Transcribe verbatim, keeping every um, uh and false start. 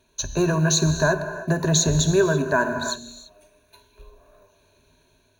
Era una ciutat de tres-cents mil habitants.